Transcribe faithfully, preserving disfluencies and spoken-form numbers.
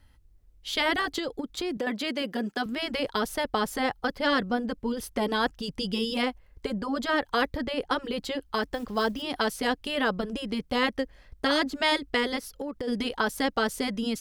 शैह्‌रा च उच्चे दर्जे दे गंतव्यें दे आस्सै पास्सै हथ्यारबंद पुलस तैनात कीती गेई ऐ ते दो ज्हार अट्ठ दे हमले च आतंकवादियें आसेआ घेराबंदी दे तैह्‌त ताजमैह्‌ल पैलेस होटल दे आस्सै पास्सै दियें